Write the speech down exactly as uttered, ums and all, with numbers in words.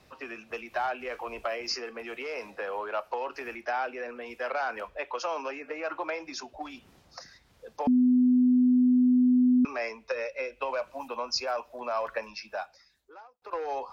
dell'Italia con i paesi del Medio Oriente o i rapporti dell'Italia nel Mediterraneo. Ecco, sono degli, degli argomenti su cui poi e dove appunto non si ha alcuna organicità. L'altro